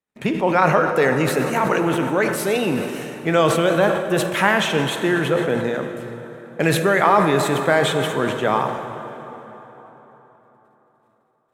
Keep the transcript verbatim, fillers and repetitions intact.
People got hurt there. And he said, yeah, but it was a great scene. You know, so that this passion stirs up in him. And it's very obvious his passion is for his job.